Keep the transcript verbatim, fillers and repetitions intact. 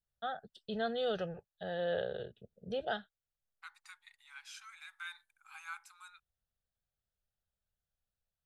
Ha, inanıyorum. Ee, değil mi? Tabii tabii. Ya şöyle ben hayatımın